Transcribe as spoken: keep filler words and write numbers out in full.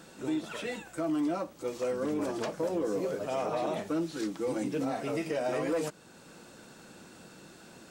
He's cheap coming up because I wrote on Polaroid. Uh-huh. It's expensive going back. He did, uh,